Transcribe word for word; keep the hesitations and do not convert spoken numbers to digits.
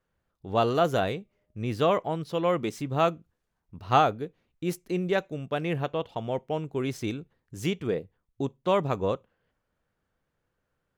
ৱাল্লাজাই নিজৰ অঞ্চলৰ বেছিভাগ ভাগ ইষ্ট ইণ্ডিয়া কোম্পানীৰ হাতত সমৰ্পণ কৰিছিল, যিটোৱে উত্তৰ ভাগত